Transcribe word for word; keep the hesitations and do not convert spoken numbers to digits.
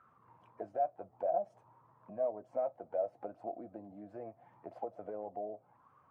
Is that the best? No, it's not the best, but it's what we've been using. It's what's available